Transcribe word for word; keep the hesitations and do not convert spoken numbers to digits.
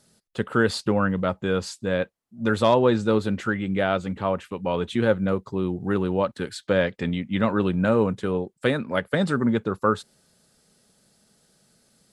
to Chris Doering about this, that there's always those intriguing guys in college football that you have no clue really what to expect. And you, you don't really know until fan, like fans are going to get their first